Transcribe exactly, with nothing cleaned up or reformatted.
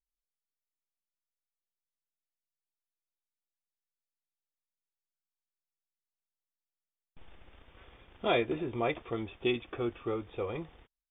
Hi, this is Mike from Stagecoach Road Sewing.